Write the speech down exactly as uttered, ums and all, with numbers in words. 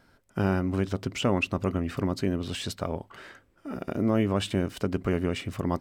Mówię, dla ty przełącz na program informacyjny, bo coś się stało. No i właśnie wtedy pojawiła się informacja,